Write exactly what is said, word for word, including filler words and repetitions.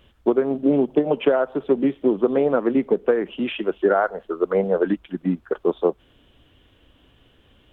In v tem času se v bistvu zamenja veliko, v tej hiši v Sirarni se zamenja veliko ljudi, ker to so